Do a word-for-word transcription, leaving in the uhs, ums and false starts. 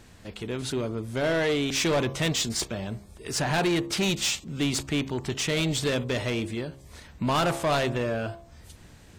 Executives who have a very short attention span. So how do you teach these people to change their behavior, modify their